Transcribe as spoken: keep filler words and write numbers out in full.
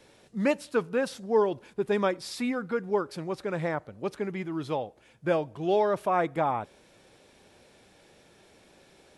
midst of this world, that they might see your good works. And what's going to happen? What's going to be the result? They'll glorify God.